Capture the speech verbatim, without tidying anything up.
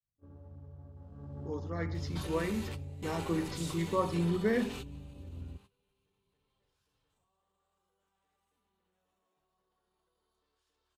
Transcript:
Oedd rhaid i ti dweud nag oedd ti'n gwybod unrhyw beth?